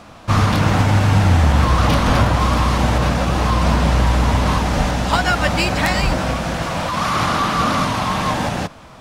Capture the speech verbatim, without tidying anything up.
Hold up a detailing.